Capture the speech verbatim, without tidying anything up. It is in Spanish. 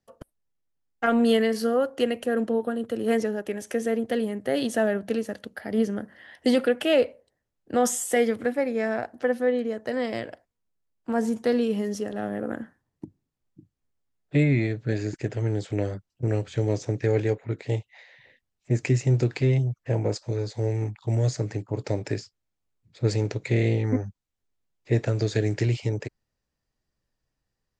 También eso tiene que ver un poco con la inteligencia, o sea, tienes que ser inteligente y saber utilizar tu carisma. Entonces, yo creo que, no sé, yo prefería, preferiría tener más inteligencia, la verdad. Y pues es que también es una, una opción bastante válida porque es que siento que ambas cosas son como bastante importantes. O sea, siento que, que tanto ser inteligente